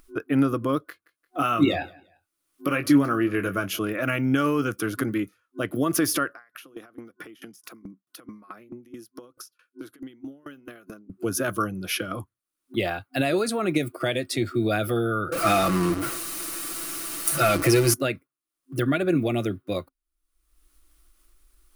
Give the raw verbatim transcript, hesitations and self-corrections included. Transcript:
the end of the book. Um, yeah. But I do want to read it eventually. And I know that there's going to be, like, once I start actually having the patience to to mine these books, there's going to be more in there than was ever in the show. Yeah. And I always want to give credit to whoever, um, uh, because it was like, there might have been one other book